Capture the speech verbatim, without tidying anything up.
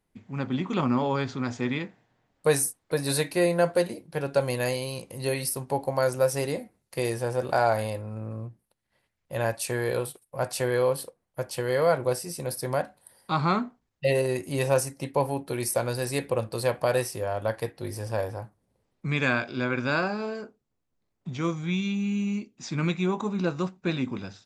¿Una película o no? ¿O es una serie? Pues, pues yo sé que hay una peli, pero también hay, yo he visto un poco más la serie, que es la en, en H B O, H B O, H B O, algo así, si no estoy mal. Ajá. Eh, y es así tipo futurista, no sé si de pronto se aparecía a la que tú dices a esa. Mira, la verdad, yo vi, si no me equivoco, vi las dos películas.